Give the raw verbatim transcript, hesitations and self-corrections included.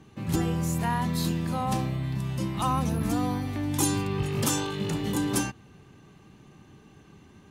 Place that she called all her own.